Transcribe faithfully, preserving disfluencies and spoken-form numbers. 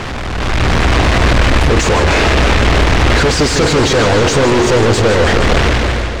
Which one? This is different channel. Which one do you think is better?